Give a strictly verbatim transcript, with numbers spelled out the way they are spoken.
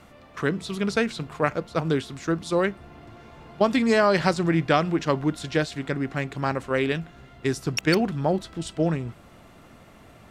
crimps, I was going to say. Some crabs. Oh, no, some shrimp, sorry. One thing the A I hasn't really done, which I would suggest if you're going to be playing Commander for Alien, is to build multiple spawning